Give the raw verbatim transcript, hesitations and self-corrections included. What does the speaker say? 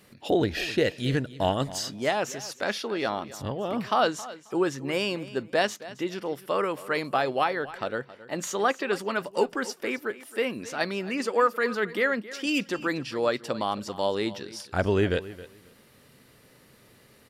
Holy shit, even aunts? Yes, especially aunts. Oh, wow. Because it was named the best digital photo frame by Wirecutter and selected as one of Oprah's favorite things. I mean, these Aura frames are guaranteed to bring joy to moms of all ages. I believe it.